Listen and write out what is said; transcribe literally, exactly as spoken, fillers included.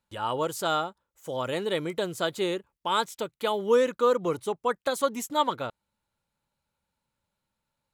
ह्या वर्सा फॉरेन रेमिटन्सांचेर पांच टक्क्यांवयर कर भरचो पडटा सो दिसना म्हाका.